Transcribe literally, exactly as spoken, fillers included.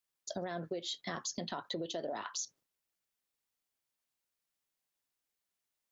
around which apps can talk to which other apps.